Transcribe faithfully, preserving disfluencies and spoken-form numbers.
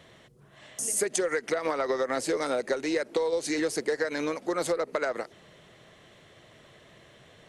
Se ha hecho reclamo a la gobernación, a la alcaldía, a todos, y ellos se quejan en una sola palabra.